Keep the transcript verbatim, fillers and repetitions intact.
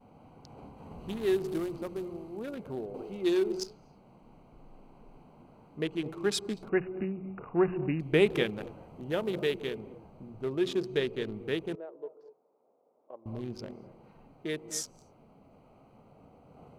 he is doing something really cool. He is making crispy, crispy, crispy bacon. Yummy bacon, delicious bacon, bacon that looks amazing. It's